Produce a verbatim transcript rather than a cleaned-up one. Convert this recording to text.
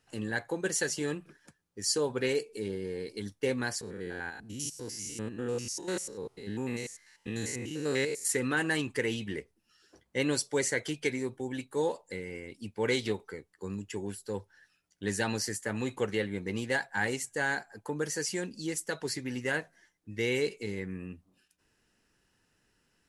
en la conversación sobre eh, el tema sobre la disposición, lo dispuesto el lunes, en el sentido de semana increíble. Henos pues aquí, querido público, eh, y por ello que con mucho gusto les damos esta muy cordial bienvenida a esta conversación y esta posibilidad de eh,